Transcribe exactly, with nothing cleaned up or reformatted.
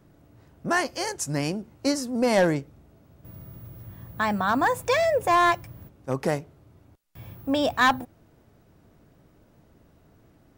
My aunt's name is Mary. I'm almost done, Zach. Okay. Meet up.